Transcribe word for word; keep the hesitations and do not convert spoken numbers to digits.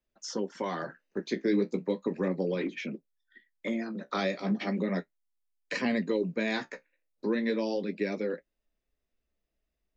so far, particularly with the book of Revelation. And I, I'm, I'm going to kind of go back, bring it all together,